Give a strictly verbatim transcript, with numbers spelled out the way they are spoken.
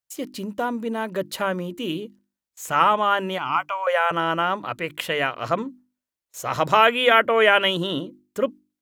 अस्य चिन्तां विना गच्छामीति सामान्यआटोयानानाम् अपेक्षया अहं सहभागिआटोयानैः तृप्तः अस्मि।